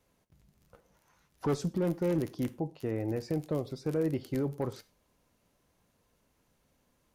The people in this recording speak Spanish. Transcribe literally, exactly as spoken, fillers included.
Fue suplente del equipo que en ese entonces era dirigido por